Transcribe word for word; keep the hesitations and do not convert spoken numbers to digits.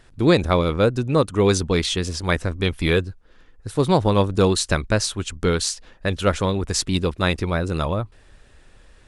The wind, however, did not grow as boisterous as might have been feared. It was not one of those tempests which burst and rush on with a speed of ninety miles an hour.